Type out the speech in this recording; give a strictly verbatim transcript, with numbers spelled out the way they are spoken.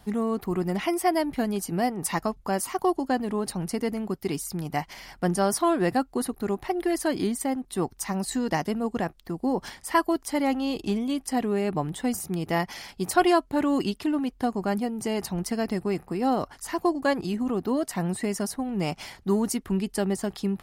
으로 도로는 한산한 편이지만 작업과 사고 구간으로 정체되는 곳들이 있습니다. 먼저 서울 외곽고속도로 판교에서 일산 쪽 장수 나들목을 앞두고 사고 차량이 일, 이 차로에 멈춰 있습니다. 이 처리 여파로 이 킬로미터 구간 현재 정체가 되고 있고요. 사고 구간 이후로도 장수에서 송내, 노오지 분기점에서 김포